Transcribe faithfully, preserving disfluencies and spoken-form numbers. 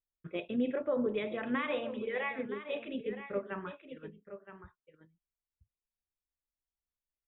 e mi propongo di aggiornare e migliorare le tecniche di programmazione.